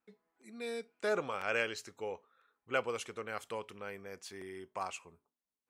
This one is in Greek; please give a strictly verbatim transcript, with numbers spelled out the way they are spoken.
είναι τέρμα ρεαλιστικό, βλέποντας και τον εαυτό του να είναι έτσι πάσχων.